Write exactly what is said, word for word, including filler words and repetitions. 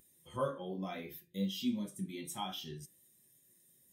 her old life and she wants to be in Tasha's.